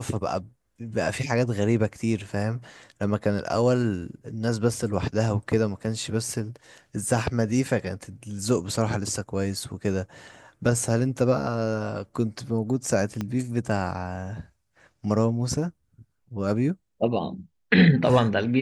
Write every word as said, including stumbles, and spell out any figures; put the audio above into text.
فبقى بقى في حاجات غريبة كتير، فاهم؟ لما كان الأول الناس بس لوحدها وكده، ما كانش بس ال- الزحمة دي، فكانت الذوق بصراحة لسه كويس وكده. بس هل انت بقى كنت موجود ساعة البيف بتاع مروان موسى وأبيو؟ طبعا. طبعا ده